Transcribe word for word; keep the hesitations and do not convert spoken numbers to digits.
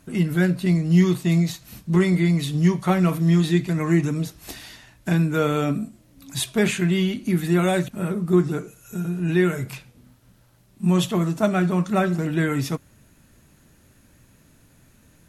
inventing new things, bringing new kind of music and rhythms, and uh, especially if they write a good uh, lyric. Most of the time I don't like the lyrics.